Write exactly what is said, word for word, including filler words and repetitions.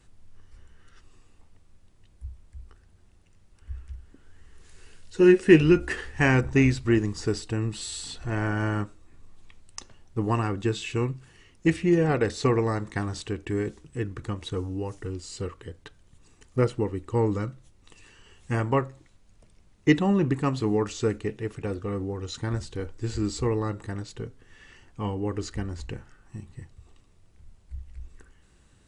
So if we look at these breathing systems, uh, the one I've just shown, if you add a soda lime canister to it, it becomes a water circuit. That's what we call them. Uh, but it only becomes a water circuit if it has got a water canister. This is a soda lime canister or water canister. Okay.